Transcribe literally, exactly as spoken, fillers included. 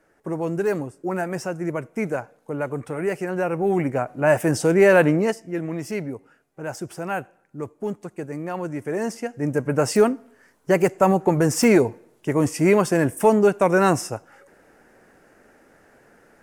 Propondremos una mesa tripartita con la Contraloría General de la República, la Defensoría de la Niñez y el municipio para subsanar los puntos que tengamos diferencia de interpretación, ya que estamos convencidos que coincidimos en el fondo de esta ordenanza.